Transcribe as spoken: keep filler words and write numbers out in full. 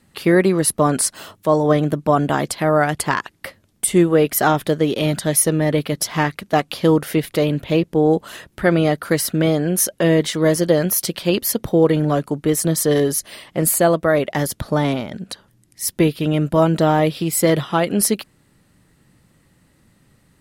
security response following the Bondi terror attack. Two weeks after the anti-Semitic attack that killed fifteen people, Premier Chris Minns urged residents to keep supporting local businesses and celebrate as planned. Speaking in Bondi, he said heightened security